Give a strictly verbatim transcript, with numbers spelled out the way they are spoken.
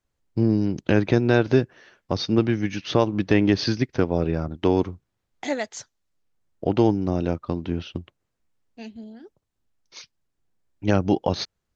Hmm, ergenlerde aslında bir vücutsal bir dengesizlik de var yani. Doğru. Evet. O da onunla alakalı diyorsun. Hı hı. Ya bu